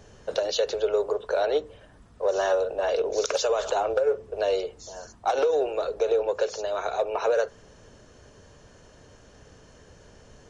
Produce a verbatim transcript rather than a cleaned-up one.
እታ ኢኒሺያቲቭ ዘሎ ግሩፕ ካኒ ወላ ናይ ውልቀ ሰባት ዳምበር ናይ አለው ገሌው መከልት ናይ ማህበራት